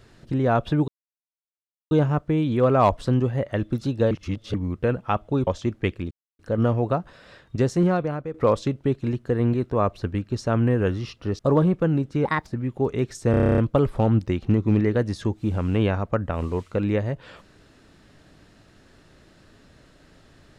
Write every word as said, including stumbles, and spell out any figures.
के लिए आप सभी को यहाँ पे ये वाला ऑप्शन जो है एलपीजी गैस डिस्ट्रीब्यूटर, आपको प्रोसीड पे क्लिक करना होगा। जैसे ही आप यहाँ पे प्रोसीड पे क्लिक करेंगे तो आप सभी के सामने रजिस्ट्रेशन और वहीं पर नीचे आप सभी को एक सैंपल फॉर्म देखने को मिलेगा, जिसको कि हमने यहाँ पर डाउनलोड कर लिया है।